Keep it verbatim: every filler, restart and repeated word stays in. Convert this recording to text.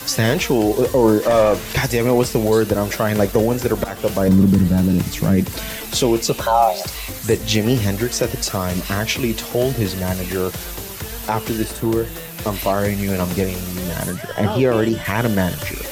substantial, or uh, God damn it, what's the word that I'm trying? Like the ones that are backed up by a little bit of evidence, right? So it's supposed that Jimi Hendrix at the time actually told his manager, after this tour, I'm firing you and I'm getting a new manager. And he already had a manager.